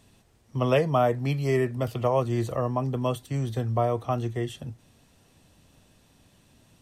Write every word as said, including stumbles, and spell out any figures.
Maleimide-mediated methodologies are among the most used in bioconjugation.